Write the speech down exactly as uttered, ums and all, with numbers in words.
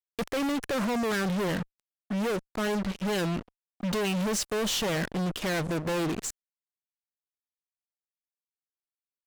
If they make their home around here, you'll find him doing his full share in the care of their babies.